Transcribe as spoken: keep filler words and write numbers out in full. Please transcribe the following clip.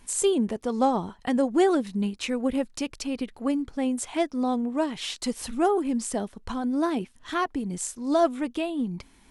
It seemed that the law and the will of nature would have dictated Gwynplaine's headlong rush to throw himself upon life, happiness, love regained.